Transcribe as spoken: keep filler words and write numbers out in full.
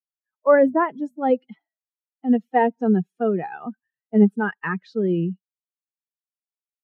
Or is that just like an effect on the photo and it's not actually